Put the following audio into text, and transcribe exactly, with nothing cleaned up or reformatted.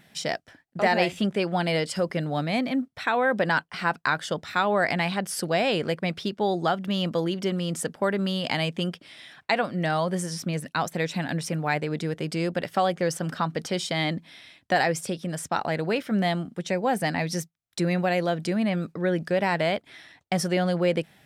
ship. That okay. I think they wanted a token woman in power, but not have actual power. And I had sway. Like, my people loved me and believed in me and supported me. And I think, I don't know, this is just me as an outsider trying to understand why they would do what they do, but it felt like there was some competition that I was taking the spotlight away from them, which I wasn't. I was just doing what I loved doing and really good at it. And so the only way they